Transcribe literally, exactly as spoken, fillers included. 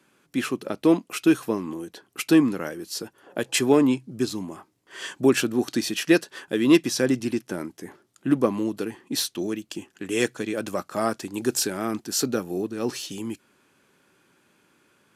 Пишут о том, что их волнует, что им нравится, от чего они без ума. Больше двух тысяч лет о вине писали дилетанты. Любомудры, историки, лекари, адвокаты, негацианты, садоводы, алхимики.